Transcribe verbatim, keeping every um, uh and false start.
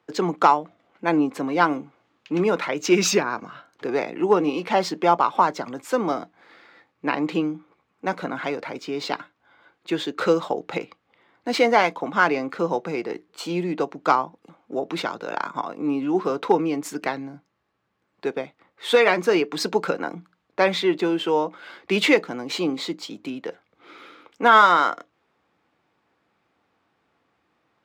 这么高，那你怎么样？你没有台阶下嘛，对不对？如果你一开始不要把话讲得这么难听，那可能还有台阶下，就是柯侯配。那现在恐怕连柯侯配的几率都不高，我不晓得啦哈，你如何唾面自干呢？对不对？虽然这也不是不可能，但是就是说，的确可能性是极低的。那